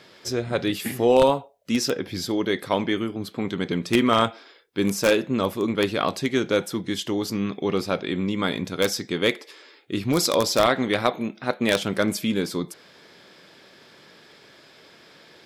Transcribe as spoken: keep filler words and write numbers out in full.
Hatte ich vor dieser Episode kaum Berührungspunkte mit dem Thema, bin selten auf irgendwelche Artikel dazu gestoßen oder es hat eben nie mein Interesse geweckt. Ich muss auch sagen, wir hatten, hatten ja schon ganz viele so